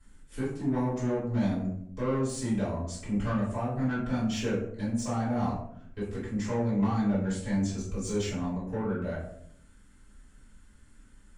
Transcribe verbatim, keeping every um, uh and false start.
Fifty well-drilled men, Burroughs Sea Dogs, can turn a five hundred ton ship inside out if the controlling mind understands his position on the quarterdeck.